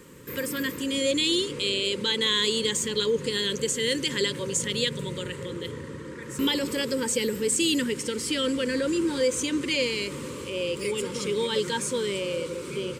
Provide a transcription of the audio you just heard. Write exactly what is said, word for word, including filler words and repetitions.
Personas tiene D N I, eh, van a ir a hacer la búsqueda de antecedentes a la comisaría como corresponde. Malos tratos hacia los vecinos, extorsión, bueno, lo mismo de siempre, eh, que bueno, llegó al caso de, de